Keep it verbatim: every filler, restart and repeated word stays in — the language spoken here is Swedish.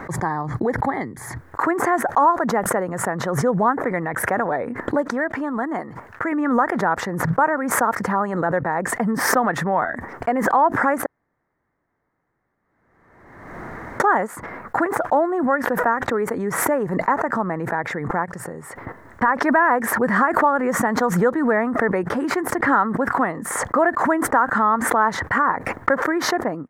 style with Quince. Quince has all the jet-setting essentials you'll want for your next getaway, like European linen, premium luggage options, buttery soft Italian leather bags, and so much more. And is all priced. Plus, Quince only works with factories that use safe and ethical manufacturing practices. Pack your bags with high-quality essentials you'll be wearing for vacations to come with Quince. Go to quince dot com slash pack for free shipping.